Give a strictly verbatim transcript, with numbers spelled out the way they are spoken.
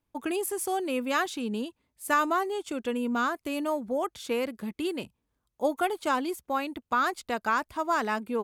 ઓગણીસસો નેવ્યાશીની સામાન્ય ચૂંટણીમાં તેનો વોટ શેર ઘટીને ઓગણ ચાલીસ પોઇન્ટ પાંચ ટકા થવા લાગ્યો.